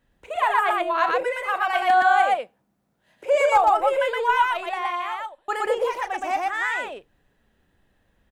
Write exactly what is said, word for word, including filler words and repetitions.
พี่อะไรวะพี่ไม่ทำอะไรเลยพี่บอกว่าพี่ไม่รู้ว่าไปแล้ววันนี้แค่ไปเช็คให้